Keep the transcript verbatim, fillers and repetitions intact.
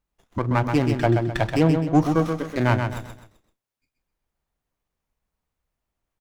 Formación y calificación cursos profesionales.